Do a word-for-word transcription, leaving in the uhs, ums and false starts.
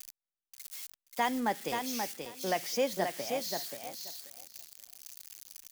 Tanmateix, l'excés de pes